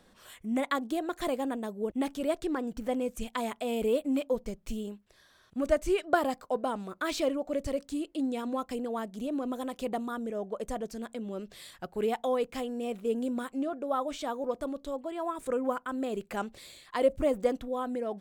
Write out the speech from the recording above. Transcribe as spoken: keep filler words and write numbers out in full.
na angĩ makaregana naguo, na kĩrĩa kĩmanyitithanĩtie aya erĩ nĩ ũteti. Mũteti Barack Obama aciarirwo kũrĩ tarĩki inya mwaka-inĩ wa ngiri ĩmwe magana kenda ma mĩrongo ĩtandatũ na ĩmwe, kũrĩa oĩkaine thĩ ng'ima nĩ ũndũ wa gũcagũrwo ta mũtongoria wa bũrũri wa Amerika arĩ president wa mĩrongo